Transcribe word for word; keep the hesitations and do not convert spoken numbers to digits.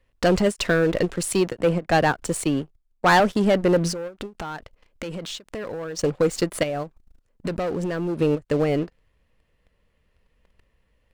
Dantes turned and perceived that they had got out to sea. While he had been absorbed in thought, they had shipped their oars and hoisted sail. The boat was now moving with the wind.